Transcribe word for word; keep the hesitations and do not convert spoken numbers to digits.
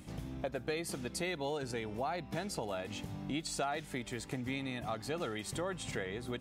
At the base of the table is a wide pencil edge. Each side features convenient auxiliary storage trays, which